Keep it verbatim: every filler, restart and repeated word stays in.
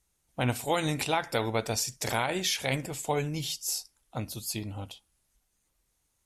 Meine Freundin klagt darüber, dass sie drei Schränke voll nichts anzuziehen hat.